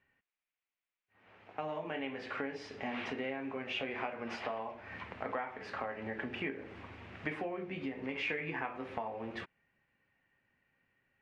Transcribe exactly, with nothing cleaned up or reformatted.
Hello, my name is Chris, and today I'm going to show you how to install a graphics card in your computer. Before we begin, make sure you have the following tools.